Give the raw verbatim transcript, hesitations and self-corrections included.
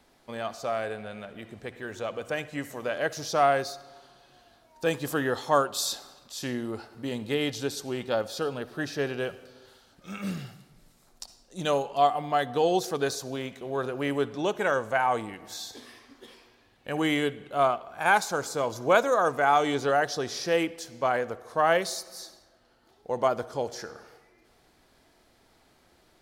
on the outside, and then you can pick yours up. But thank you for that exercise. Thank you for your hearts to be engaged this week. I've certainly appreciated it. You know, our, my goals for this week were that we would look at our values, and we would uh, ask ourselves whether our values are actually shaped by the Christ or by the culture.